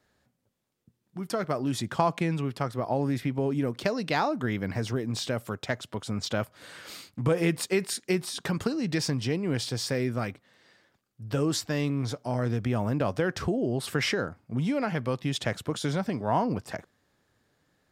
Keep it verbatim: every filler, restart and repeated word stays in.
We've talked about Lucy Calkins. We've talked about all of these people. You know, Kelly Gallagher even has written stuff for textbooks and stuff. But it's it's it's completely disingenuous to say like those things are the be all end all. They're tools for sure. Well, you and I have both used textbooks. There's nothing wrong with tech.